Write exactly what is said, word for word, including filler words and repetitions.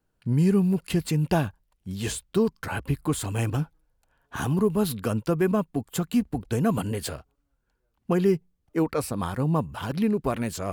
मेरो मुख्य चिन्ता यस्तो ट्राफिकको समयमा हाम्रो बस गन्तव्यमा पुग्छ कि पुग्दैन भन्ने छ। मैले एउटा समारोहमा भाग लिनु पर्नेछ।